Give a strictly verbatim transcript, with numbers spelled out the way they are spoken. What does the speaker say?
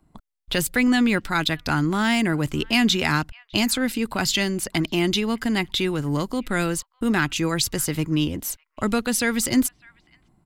Just bring them your project online or with the Angie app, answer a few questions, and Angie will connect you with local pros who match your specific needs. Or book a service instantly.